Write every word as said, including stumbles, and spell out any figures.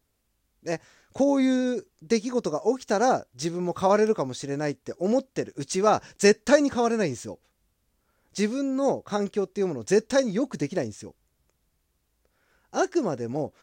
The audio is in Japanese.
で、こういう出来事が起きたら自分も変われるかもしれないって思ってるうちは絶対に変われないんですよ。自分の環境っていうものを絶対に良くできないんですよ。あくまでも